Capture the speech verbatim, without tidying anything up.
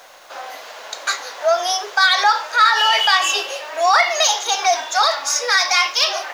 রঙিন পালক ফালোর পাশে রোদ মেখে জোৎস্না তাকে